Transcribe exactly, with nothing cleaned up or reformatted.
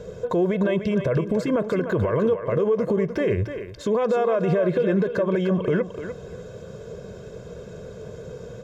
Covid nineteen தடுப்பூசி மக்களுக்கு வழங்கப்படுவது குறித்து சுகாதார அதிகாரிகள் எந்த கவலையும் எழுப்ப